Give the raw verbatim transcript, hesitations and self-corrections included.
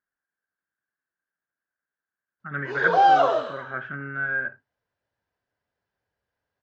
انا مش بحبه خالص بصراحه، عشان